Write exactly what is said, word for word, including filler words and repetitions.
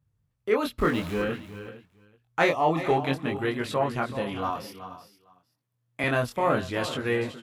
It was pretty good. I always go against McGregor, so I was happy that he lost. And as far as yesterday,